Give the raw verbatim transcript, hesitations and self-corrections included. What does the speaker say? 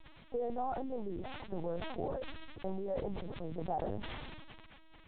We are not in the least the worse for it, and we are infinitely the better.